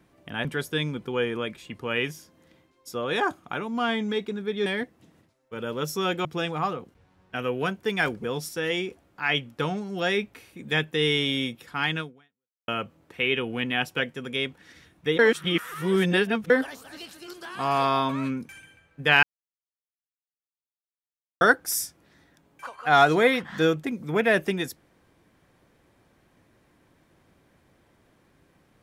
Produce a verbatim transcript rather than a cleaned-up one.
and interesting with the way like she plays. So yeah, I don't mind making the video there. But uh, let's uh, go playing with Hollow. Now the one thing I will say, I don't like that they kind of went uh, pay to win aspect of the game. They first need food in this number. Um, that works. Uh, the way the thing, the way that I think it's